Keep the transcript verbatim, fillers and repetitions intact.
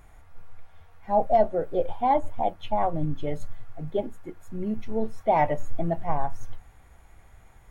However, it has had challenges against its mutual status in the past.